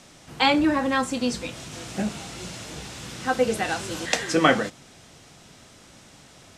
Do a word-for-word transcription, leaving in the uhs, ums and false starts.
And you have an L C D screen. Yeah. How big is that L C D? It's in my brain.